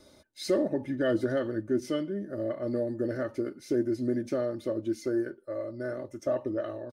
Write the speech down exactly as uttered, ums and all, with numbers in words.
So hope you guys are having a good Sunday. Uh, I know I'm going to have to say this many times, so I'll just say it uh, now at the top of the hour.